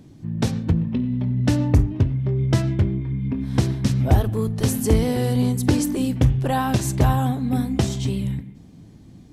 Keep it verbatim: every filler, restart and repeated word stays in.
Varbūt tas dzēriens bija stipri